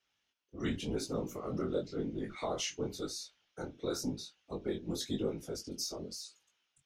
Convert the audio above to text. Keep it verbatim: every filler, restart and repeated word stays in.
The region is known for unrelentingly harsh winters and pleasant, albeit mosquito-infested, summers.